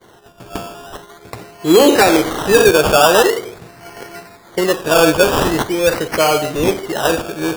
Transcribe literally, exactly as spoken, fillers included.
Nunca mit vier überfallen, in der dreiundsechzig die erste Zahl, die nimmt, die einzige